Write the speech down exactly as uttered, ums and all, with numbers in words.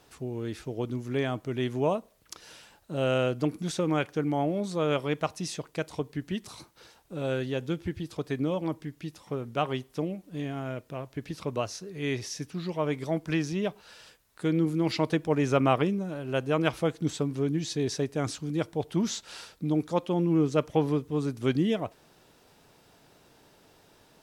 Il faut, il faut renouveler un peu les voix. Euh, donc nous sommes actuellement onze, euh, répartis sur quatre pupitres. Euh, il y a deux pupitres ténors, un pupitre baryton et un pupitre basse. Et c'est toujours avec grand plaisir que nous venons chanter pour les Amarines. La dernière fois que nous sommes venus, c'est, ça a été un souvenir pour tous. Donc quand on nous a proposé de venir,